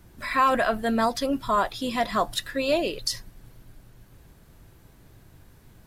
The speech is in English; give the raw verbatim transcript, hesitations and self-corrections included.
proud of the melting pot he had helped create.